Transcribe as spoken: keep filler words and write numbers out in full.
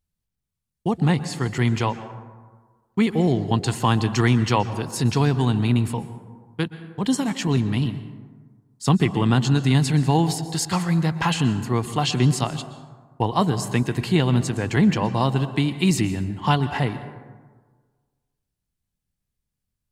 What makes for a dream job? We all want to find a dream job that's enjoyable and meaningful. But what does that actually mean? Some people imagine that the answer involves discovering their passion through a flash of insight, while others think that the key elements of their dream job are that it be easy and highly paid.